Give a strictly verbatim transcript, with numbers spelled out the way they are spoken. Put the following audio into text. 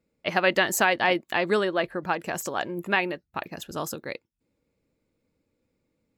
have I done? So I, I, I really like her podcast a lot. And the Magnet podcast was also great.